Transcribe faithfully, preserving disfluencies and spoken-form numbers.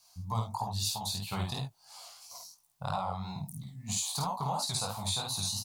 bonnes conditions de sécurité. Euh, justement, comment est-ce que ça fonctionne ce système ?